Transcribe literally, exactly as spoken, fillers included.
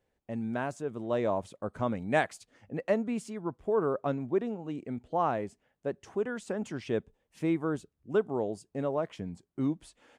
and massive layoffs are coming. Next, an N B C reporter unwittingly implies that Twitter censorship favors liberals in elections. Oops.